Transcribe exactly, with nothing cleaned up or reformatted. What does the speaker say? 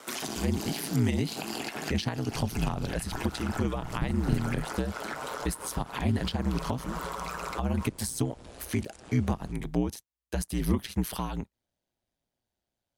wenn ich für mich die Entscheidung getroffen habe, dass ich Proteinpulver einnehmen möchte, ist zwar eine Entscheidung getroffen, aber dann gibt es so viel Überangebot, dass die wirklichen Fragen